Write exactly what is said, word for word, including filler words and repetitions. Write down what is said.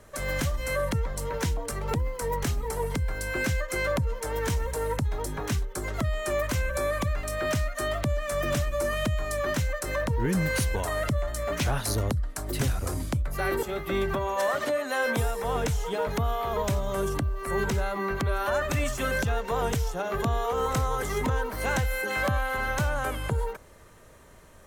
Remix by شهزاد تهرانی. سر شدی با دلم یواش یواش، خونم ابری شد شواش شواش، من خستم